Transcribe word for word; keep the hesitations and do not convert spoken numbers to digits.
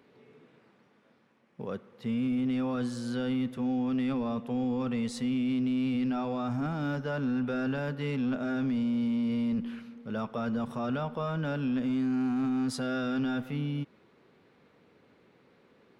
والتين والزيتون وطور سينين وهذا البلد الأمين لقد خلقنا الإنسان في